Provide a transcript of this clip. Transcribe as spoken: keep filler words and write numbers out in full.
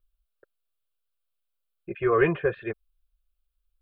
If you are interested in